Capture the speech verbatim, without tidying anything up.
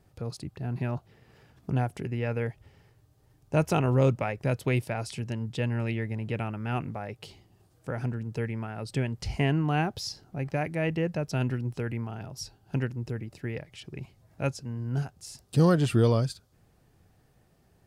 uphill, steep downhill, one after the other. That's on a road bike. That's way faster than generally you're going to get on a mountain bike for one hundred thirty miles. Doing ten laps like that guy did, that's one hundred thirty miles. one hundred thirty-three, actually. That's nuts. Do you know what I just realized?